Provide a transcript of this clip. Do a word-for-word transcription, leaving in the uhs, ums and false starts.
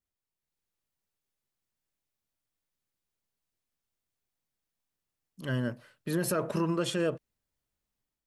Aynen. Biz mesela kurumda şey